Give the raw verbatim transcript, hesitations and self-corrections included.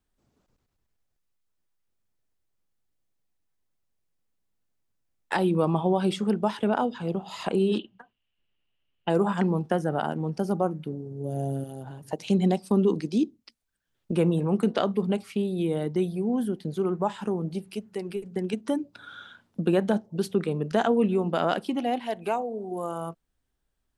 ايوه، ما هو هيشوف البحر بقى وهيروح ايه. هيروح على المنتزه بقى. المنتزه برضو آه، فاتحين هناك فندق جديد جميل، ممكن تقضوا هناك في دي يوز وتنزلوا البحر، ونضيف جدا جدا جدا. بجد هتتبسطوا جامد. ده اول يوم بقى، اكيد العيال هيرجعوا